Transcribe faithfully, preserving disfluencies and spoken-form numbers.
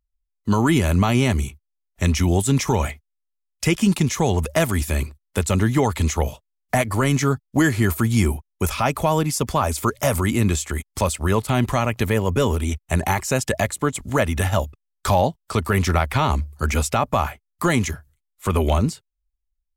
Maria in Miami, and Jules in Troy. Taking control of everything that's under your control. At Grainger, we're here for you with high-quality supplies for every industry, plus real-time product availability and access to experts ready to help. Call, click Grainger dot com, or just stop by. Grainger, for the ones